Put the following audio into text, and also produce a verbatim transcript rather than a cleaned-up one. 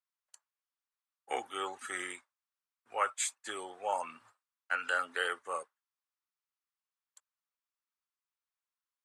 Ogilvy watched till one and then gave up.